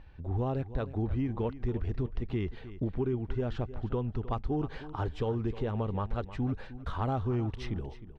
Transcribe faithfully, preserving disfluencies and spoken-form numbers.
গুহার একটা গভীর গর্তের ভেতর থেকে উপরে উঠে আসা ফুটন্ত পাথর আর জল দেখে আমার মাথার চুল খাড়া হয়ে উঠছিল।